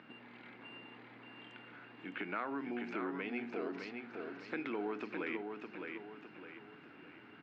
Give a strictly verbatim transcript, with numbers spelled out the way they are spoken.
You can now remove the remaining bolts and lower the blade.